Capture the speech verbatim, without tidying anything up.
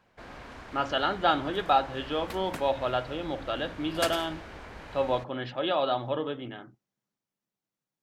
مثلا زنهای بدحجاب رو با حالتهای مختلف میذارن تا واکنش‌های آدم‌ها رو ببینن.